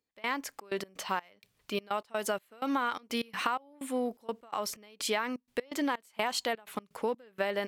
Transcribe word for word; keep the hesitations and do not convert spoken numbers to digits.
Bernd Gulden teil. Die Nordhäuser Firma und die H U W O-Gruppe aus Zhejiang bilden als Hersteller von Kurbelwellen